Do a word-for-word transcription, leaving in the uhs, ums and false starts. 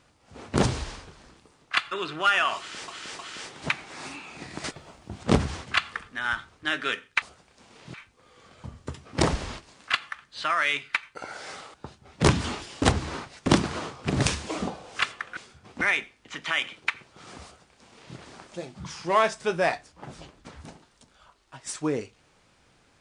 It was way off. Nah, no good. Sorry. Great, it's a take. Thank Christ for that. I swear,